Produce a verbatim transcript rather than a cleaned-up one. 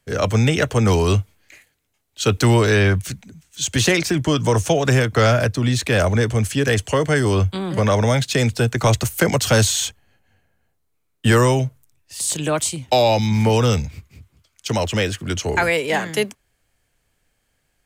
øh, abonnere på noget. Så du... Øh, specialtilbuddet, hvor du får det her, gør, at du lige skal abonnere på en fire-dages prøveperiode mm. på en abonnementstjeneste. Det koster femogtres euro Slotty. Om måneden, som automatisk bliver trukket. Okay, ja. Det...